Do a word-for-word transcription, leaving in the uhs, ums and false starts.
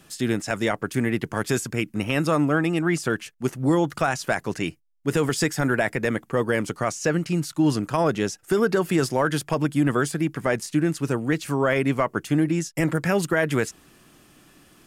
Students have the opportunity to participate in hands-on learning and research with world-class faculty. With over six hundred academic programs across seventeen schools and colleges, Philadelphia's largest public university provides students with a rich variety of opportunities and propels graduates